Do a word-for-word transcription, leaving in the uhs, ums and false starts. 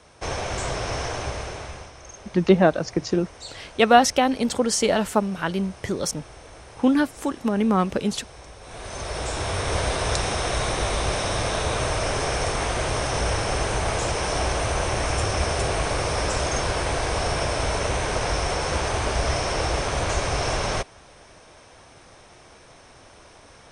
Det er det her, der skal til. Jeg vil også gerne introducere dig for Marlin Pedersen. Hun har fulgt Money Mom på Instagram.